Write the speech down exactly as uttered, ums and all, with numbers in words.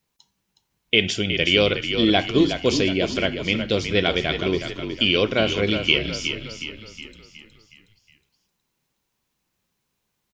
En su interior, la cruz poseía fragmentos de la Veracruz y otras reliquias.